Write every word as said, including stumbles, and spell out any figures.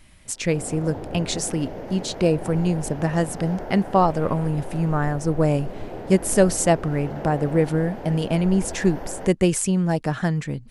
Tracy looked anxiously each day for news of the husband and father only a few miles away, yet so separated by the river and the enemy's troops that they seemed like a hundred.